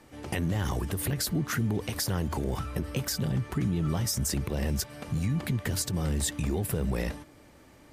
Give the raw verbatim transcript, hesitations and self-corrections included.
And now with the flexible Trimble X nine Core and X nine Premium licensing plans, you can customize your firmware